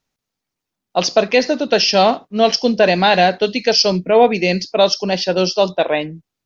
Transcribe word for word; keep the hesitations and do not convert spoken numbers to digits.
Els perquès de tot això no els contarem ara, tot i que són prou evidents per als coneixedors del terreny.